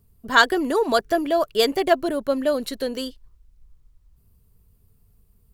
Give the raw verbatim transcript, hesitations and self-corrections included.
భాగంను మొత్తంలో ఎంత డబ్బు రూపంలో ఉంచుతుంది?